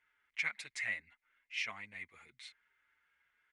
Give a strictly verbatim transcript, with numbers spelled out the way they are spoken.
Chapter ten. Shy Neighborhoods.